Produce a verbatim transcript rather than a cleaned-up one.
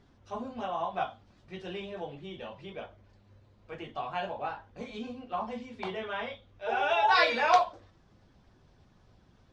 เขาเพิ่งมาร้องแบบฟิชเชอร์ลิงให้วงพี่เดี๋ยวพี่แบบไปติดต่อให้แล้วบอกว่าเฮ้ยอิงร้องให้พี่ฟรีได้ไหมเออได้แล้ว